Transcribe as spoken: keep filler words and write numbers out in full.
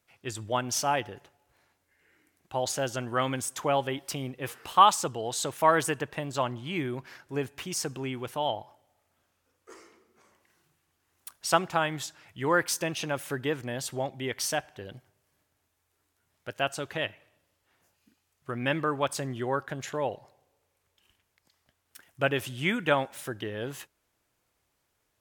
is one-sided. Paul says in Romans twelve eighteen, if possible, so far as it depends on you, live peaceably with all. Sometimes your extension of forgiveness won't be accepted, but that's okay. Remember what's in your control. But if you don't forgive,